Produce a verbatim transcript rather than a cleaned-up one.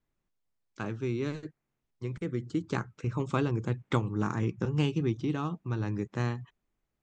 Tại vì á, những cái vị trí chặt thì không phải là người ta trồng lại ở ngay cái vị trí đó, mà là người ta